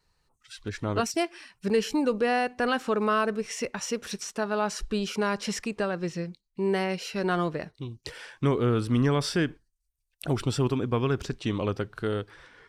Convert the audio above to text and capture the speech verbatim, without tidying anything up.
Vlastně v dnešní době tenhle formát bych si asi představila spíš na české televizi, než na Nově. Hmm. No, zmínila si, a už jsme se o tom i bavili předtím, ale tak